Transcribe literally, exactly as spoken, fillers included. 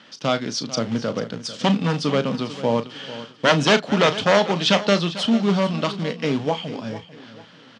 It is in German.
Tages sozusagen Mitarbeiter zu finden und so weiter und so fort. War ein sehr cooler Talk und ich habe da so zugehört und dachte mir, ey, wow, ey.